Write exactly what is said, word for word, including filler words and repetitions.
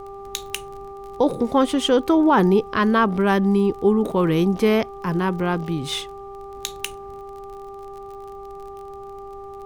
Òkun kan ṣoṣo tó wà ní Anambra ní orúkọ rẹ̀ ń jẹ́ Anambra Beach.